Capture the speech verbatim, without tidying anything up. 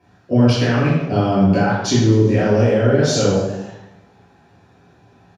Orange County um, back to the L A area. So